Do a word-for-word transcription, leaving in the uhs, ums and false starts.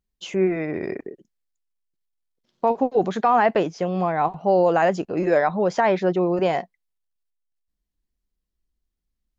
去，包括我不是刚来北京嘛，然后来了几个月，然后我下意识的就有点